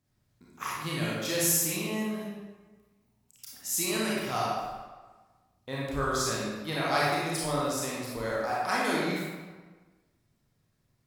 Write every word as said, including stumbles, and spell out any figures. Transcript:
you know, just seeing seeing the Cup in person, you know, I think it's one of those things where I, I know you've